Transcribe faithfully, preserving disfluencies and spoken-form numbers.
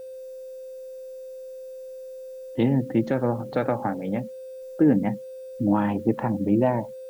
Thế thì cho tao cho tao hỏi mày nhé, tức là nhé, ngoài cái thằng đấy ra